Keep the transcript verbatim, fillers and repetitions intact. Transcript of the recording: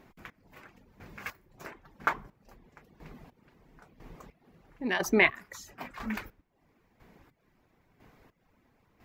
And that's Max.